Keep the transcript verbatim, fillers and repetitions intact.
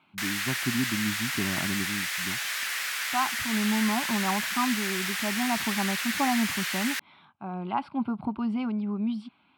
des ateliers de musique à la maison des étudiants? Pas pour le moment, on est en train de d'établir la programmation pour l'année prochaine. Heu, là, ce qu'on peut proposer au niveau musique